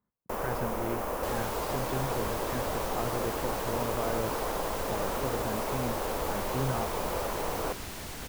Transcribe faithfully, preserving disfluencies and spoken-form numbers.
presently have symptoms or tested positive for coronavirus or COVID nineteen, I do not